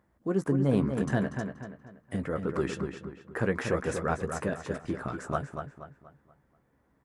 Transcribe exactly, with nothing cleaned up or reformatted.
What is the name of the tenant? Interrupted Lucian, cutting short this rapid sketch of Peacock's life.